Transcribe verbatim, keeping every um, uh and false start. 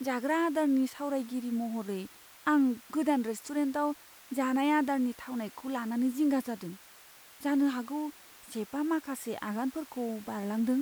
जाग्रा आदारनि सावरायगिरि महरै, आं गोदान रेस्टुरेन्टाव जानाय आदारनि थावनायखौ लानानै जिंगा जादों। जानो हागौ शेफआ माखासे आगानफोरखौ बारलांदों।